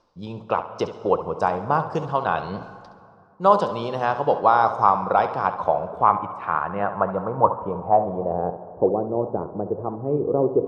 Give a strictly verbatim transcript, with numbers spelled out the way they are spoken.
ยิ่งกลับเจ็บปวดหัวใจมากขึ้นเท่านั้นนอกจากนี้นะฮะเขาบอกว่าความร้ายกาจของความอิจฉาเนี่ยมันยังไม่หมดเพียงแค่นี้นะฮะเพราะว่านอกจากมันจะทำให้เราเจ็บ